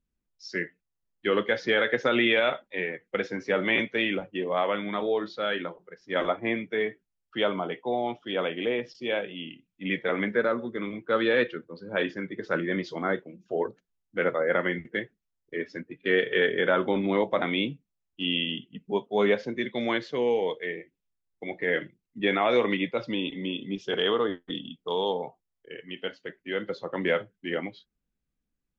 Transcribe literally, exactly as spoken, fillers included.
Sí. Yo lo que hacía era que salía eh, presencialmente y las llevaba en una bolsa y las ofrecía a la gente. Fui al malecón, fui a la iglesia y, y literalmente era algo que nunca había hecho. Entonces ahí sentí que salí de mi zona de confort, verdaderamente. Eh, sentí que eh, era algo nuevo para mí y, y po- podía sentir como eso, eh, como que llenaba de hormiguitas mi, mi, mi cerebro y, y todo, eh, mi perspectiva empezó a cambiar, digamos.